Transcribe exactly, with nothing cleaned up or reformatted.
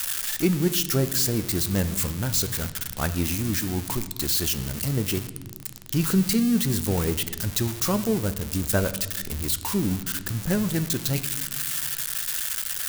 in which Drake saved his men from massacre by his usual quick decision and energy, he continued his voyage until trouble that had developed in his crew compelled him to take